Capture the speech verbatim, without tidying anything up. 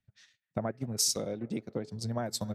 Там один из людей, который этим занимается, он